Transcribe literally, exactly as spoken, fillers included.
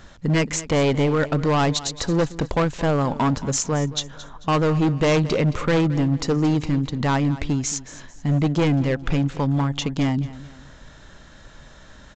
The next day they were obliged to lift the poor fellow onto the sledge, although he begged and prayed them to leave him to die in peace and begin their painful march again.